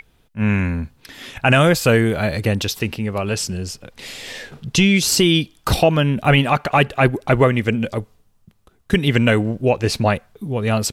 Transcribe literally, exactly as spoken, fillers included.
Mm. And I also, again, just thinking of our listeners, do you see common, I mean, I, I, I, I won't even, I couldn't even know what this might, what the answer